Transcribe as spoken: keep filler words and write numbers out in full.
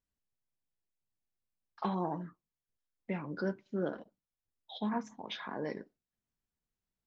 哦，两个字，花草茶类的。